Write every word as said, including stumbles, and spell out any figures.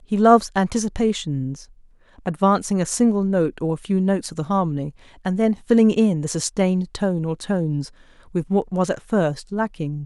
He loves anticipations, advancing a single note or a few notes of the harmony, and then filling in the sustained tone or tones with what was at first lacking.